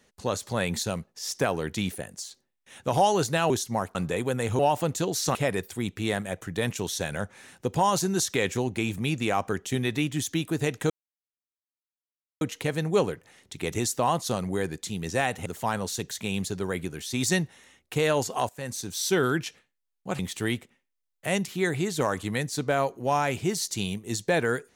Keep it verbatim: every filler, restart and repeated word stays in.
plus playing some stellar defense. The Hall is now with Smart Monday when they host off until Sunday at three p m at Prudential Center. The pause in the schedule gave me the opportunity to speak with head coach Coach Kevin Willard to get his thoughts on where the team is at in the final six games of the regular season, Cale's offensive surge, winning streak, and hear his arguments about why his team is better